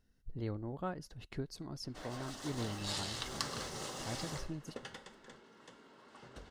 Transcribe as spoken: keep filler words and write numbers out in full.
Leonora ist durch Kürzung aus dem Vornamen Eleonora entstanden. Weiteres findet sich